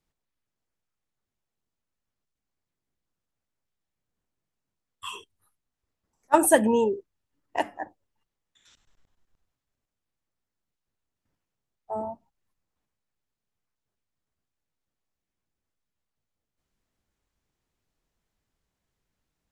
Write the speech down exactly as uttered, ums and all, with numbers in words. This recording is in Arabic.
خمسة جنيه. اه.